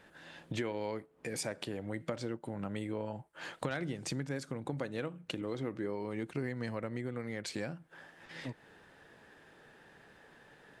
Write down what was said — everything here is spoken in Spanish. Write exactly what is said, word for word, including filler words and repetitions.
Yo, o sea, quedé muy parcero con un amigo, con alguien, ¿sí me entiendes? Con un compañero que luego se volvió, yo creo que mi mejor amigo en la universidad.